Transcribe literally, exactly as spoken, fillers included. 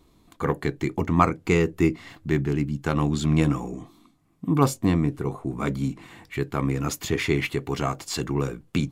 Krokety od Markéty by byly vítanou změnou. Vlastně mi trochu vadí, že tam je na střeše ještě pořád cedule Pít